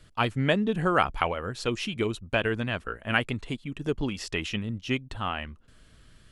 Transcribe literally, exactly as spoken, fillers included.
I've mended her up, however, so she goes better than ever, and I can take you to the police station in jig time.